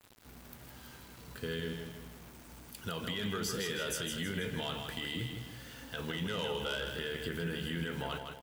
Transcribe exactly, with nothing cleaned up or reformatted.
Okay. Now B inverse A, that's a unit mod P, and we know that uh, given a unit mod